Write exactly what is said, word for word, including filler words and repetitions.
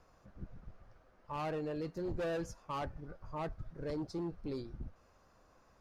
Or in a little girl's heart heart-wrenching plea.